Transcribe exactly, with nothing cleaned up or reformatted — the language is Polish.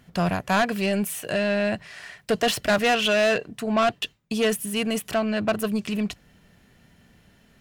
tora, tak? Więc y, to też sprawia, że tłumacz jest z jednej strony bardzo wnikliwym